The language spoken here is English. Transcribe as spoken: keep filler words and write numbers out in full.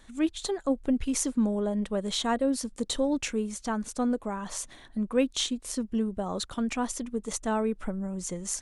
reached an open piece of moorland where the shadows of the tall trees danced on the grass and great sheets of bluebells contrasted with the starry primroses.